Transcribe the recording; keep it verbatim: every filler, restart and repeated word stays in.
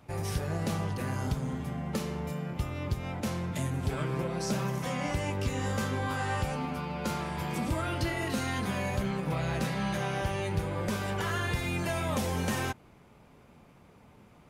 I fell down, and what was I thinking when the world didn't end? Why didn't I know? I know now.